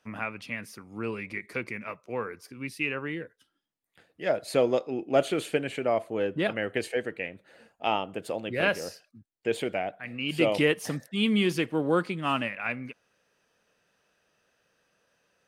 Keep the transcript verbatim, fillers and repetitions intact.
have a chance to really get cooking up forwards because we see it every year. Yeah, so l- let's just finish it off with yeah. America's favorite game. Um, that's only yes. played here. This or that. I need so, to get some theme music. We're working on it. I'm